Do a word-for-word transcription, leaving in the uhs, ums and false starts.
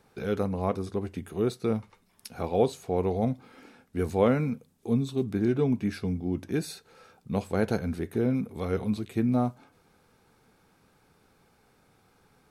Elternrat ist, glaube ich, die größte Herausforderung. Wir wollen unsere Bildung, die schon gut ist, noch weiterentwickeln, weil unsere Kinder